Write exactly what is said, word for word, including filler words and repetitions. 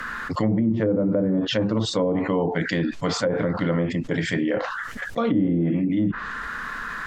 convincere ad andare nel centro storico perché puoi stare tranquillamente in periferia. Poi